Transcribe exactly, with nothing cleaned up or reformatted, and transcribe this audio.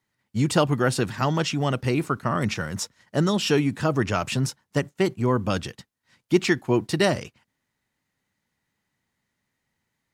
You tell Progressive how much you want to pay for car insurance, and they'll show you coverage options that fit your budget. Get your quote today.